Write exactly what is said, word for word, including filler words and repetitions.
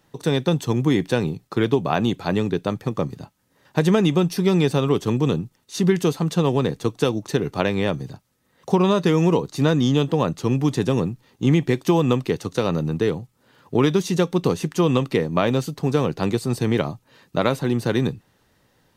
걱정했던 정부의 입장이 그래도 많이 반영됐다는 평가입니다. 하지만 이번 추경 예산으로 정부는 십일조 삼천억 원의 적자 국채를 발행해야 합니다. 코로나 대응으로 지난 이 년 동안 정부 재정은 이미 백조 원 넘게 적자가 났는데요. 올해도 시작부터 십조 원 넘게 마이너스 통장을 당겨 쓴 셈이라 나라 살림살이는